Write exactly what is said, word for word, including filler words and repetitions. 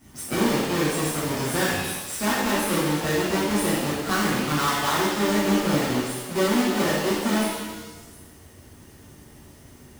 School system desserts. Start by saving thirty-five percent with Prime on all body care and clothes. Going for a good time.